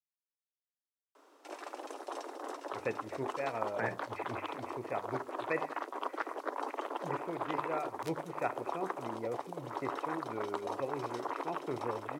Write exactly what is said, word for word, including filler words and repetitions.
En fait, il faut faire, euh, ouais. il, faut, il faut faire beaucoup. En fait, il faut déjà beaucoup faire confiance, mais il y a aussi une question de, d'enjeu. Je pense qu'aujourd'hui,